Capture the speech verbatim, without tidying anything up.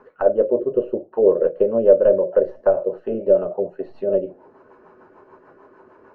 abbia potuto supporre che noi avremmo prestato fede a una confessione di